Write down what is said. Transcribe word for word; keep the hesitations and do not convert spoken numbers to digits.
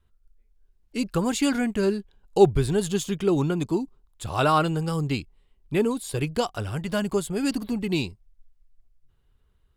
ఈ commercial rental ఓ business డిస్ట్రిక్ట్లో ఉన్నందుకు చాలా ఆనందంగా ఉంది. నేను సరిగ్గా అలాంటి దాని కోసమే వెతుకుతుంటిని.